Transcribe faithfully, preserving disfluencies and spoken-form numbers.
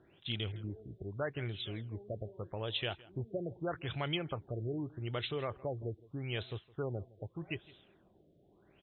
в стиле английской предательницы и гестаповца палача. Из самых ярких моментов формируется небольшой рассказ для чтения со сцены. По сути,